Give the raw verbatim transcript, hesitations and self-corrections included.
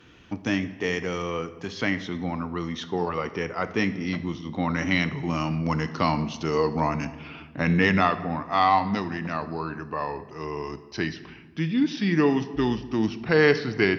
don't think that uh, the Saints are going to really score like that. I think the Eagles are going to handle them when it comes to uh, running. And they're not going, I know they're not worried about uh, Taysom. Did you see those those those passes that